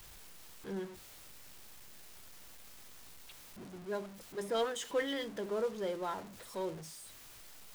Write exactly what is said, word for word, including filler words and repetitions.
مم. بالظبط، بس هو مش كل التجارب زي بعض خالص.